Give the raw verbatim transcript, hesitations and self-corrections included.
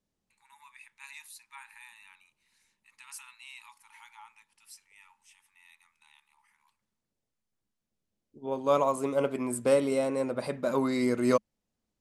يكون هو بيحبها يفصل بقى عن الحياة يعني. انت مثلا ايه اكتر حاجة عندك بتفصل بيها وشايف ان هي جامدة يعني او حلوة؟ والله العظيم انا بالنسبه لي يعني انا بحب قوي الرياضه.